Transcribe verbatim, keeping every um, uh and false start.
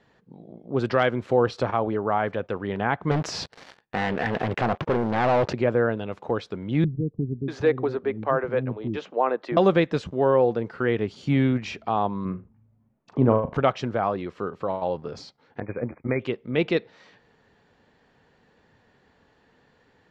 was a driving force to how we arrived at the reenactments and, and, and kind of putting that all together. And then, of course, the music was a big, music was a big part of it. And we just wanted to elevate this world and create a huge, um, you know, production value for, for all of this, and just, and just make it, make it,